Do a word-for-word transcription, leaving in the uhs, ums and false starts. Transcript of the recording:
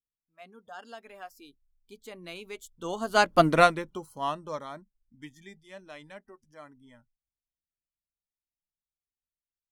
ਮੈਨੂੰ ਡਰ ਲੱਗ ਰਿਹਾ ਸੀ ਕਿ ਚੇਨਈ ਵਿੱਚ ਦੋ ਹਜ਼ਾਰ ਪੰਦਰਾਂ ਦੇ ਤੂਫਾਨ ਦੌਰਾਨ ਬਿਜਲੀ ਦੀਆਂ ਲਾਈਨਾਂ ਟੁੱਟ ਜਾਣਗੀਆਂ।